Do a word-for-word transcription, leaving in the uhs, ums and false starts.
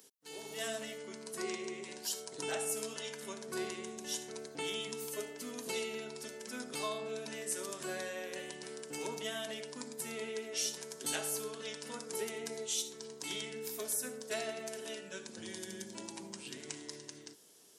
Pour bien écouter la souris trotter, il faut ouvrir toutes grandes les oreilles. Pour bien écouter la souris trotter, il faut se taire et ne plus